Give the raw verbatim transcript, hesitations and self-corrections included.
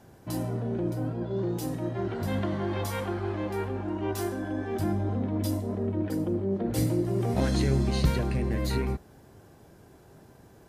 언제 오기 시작했는지